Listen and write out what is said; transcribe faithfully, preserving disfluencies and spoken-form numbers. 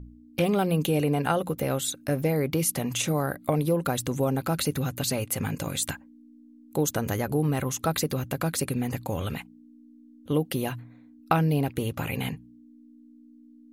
Englanninkielinen alkuteos A Very Distant Shore on julkaistu vuonna kaksituhattaseitsemäntoista. Kustantaja Gummerus kaksituhattakaksikymmentäkolme. Lukija Anniina Piiparinen.